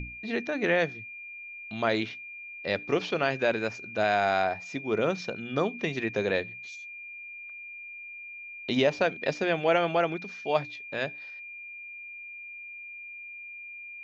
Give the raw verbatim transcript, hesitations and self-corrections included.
direito à greve. Mas é, profissionais da área da, da segurança não têm direito à greve. E essa, essa memória é uma memória muito forte, né?